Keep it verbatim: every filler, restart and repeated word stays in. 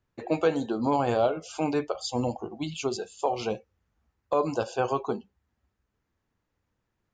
La Compagnie de Montréal, fondée par son oncle Louis-Joseph Forget, homme d'affaires reconnu.